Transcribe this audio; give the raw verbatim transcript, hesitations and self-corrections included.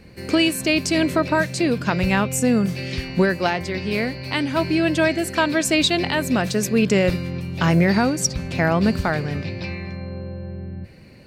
Please stay tuned for part two coming out soon. We're glad you're here and hope you enjoyed this conversation as much as we did. I'm your host, Carol McFarland.